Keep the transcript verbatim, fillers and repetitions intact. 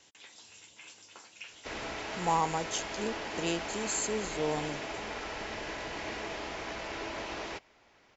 мамочки третий сезон